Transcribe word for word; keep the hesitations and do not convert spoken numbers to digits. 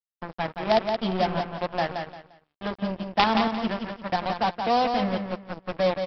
y a nosotros. Los invitamos y los esperamos a todos en nuestro punto de